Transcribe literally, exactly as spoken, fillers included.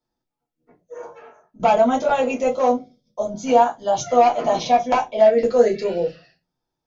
Barometroa egiteko, ontzia, lastoa eta xafla erabiliko ditugu.